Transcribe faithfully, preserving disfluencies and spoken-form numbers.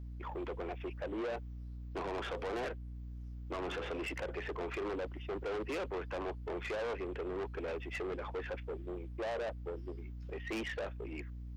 y junto con la Fiscalía nos vamos a oponer, vamos a solicitar que se confirme la prisión preventiva porque estamos confiados y entendemos que la decisión de la jueza fue muy clara, fue muy precisa y